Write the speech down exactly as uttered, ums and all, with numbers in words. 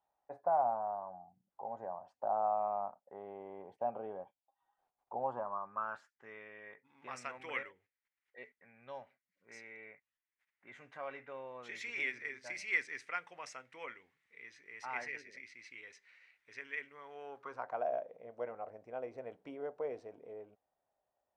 Está, ¿cómo se llama? Está, eh, está en River. ¿Cómo se llama? Maste... Mazzuolo. Eh, no, eh, es un chavalito... De sí, sí, es, es, sí, sí, es, es Franco Mazzuolo. Es, es, ah, es ese, sí, sí, sí, es, es el, el nuevo, pues acá, la, eh, bueno, en Argentina le dicen el pibe, pues, el, el,